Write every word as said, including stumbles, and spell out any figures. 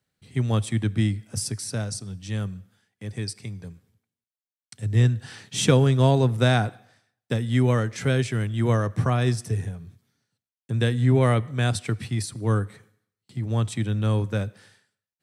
He wants you to be a success and a gem in his kingdom. And then showing all of that, that you are a treasure and you are a prize to him, and that you are a masterpiece work. He wants you to know that